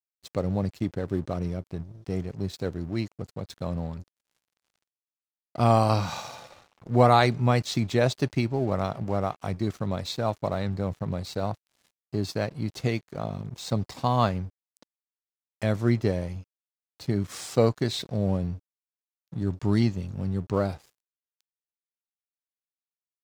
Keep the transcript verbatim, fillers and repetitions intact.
but I want to keep everybody up to date at least every week with what's going on. Uh, what I might suggest to people, what I what I do for myself, what I am doing for myself, is that you take um, some time every day to focus on your breathing, on your breath.